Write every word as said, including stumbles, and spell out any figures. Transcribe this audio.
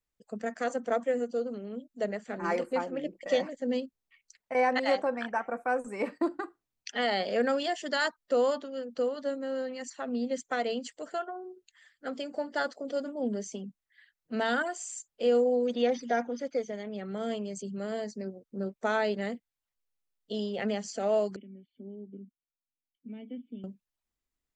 Comprar casa própria para todo mundo, da minha Ah, família. eu Minha família é faria. pequena também. É, a minha também dá para fazer. É, eu não ia ajudar todo, todas as minhas famílias, parentes, porque eu não, não tenho contato com todo mundo, assim. Mas eu iria ajudar com certeza, né? Minha mãe, minhas irmãs, meu, meu pai, né? E a minha sogra, meu sogro. Mas assim.